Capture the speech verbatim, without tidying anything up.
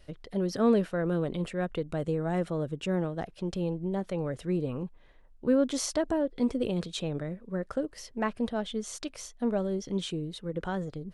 and was only for a moment interrupted by the arrival of a journal that contained nothing worth reading, we will just step out into the antechamber, where cloaks, macintoshes, sticks, umbrellas, and shoes were deposited.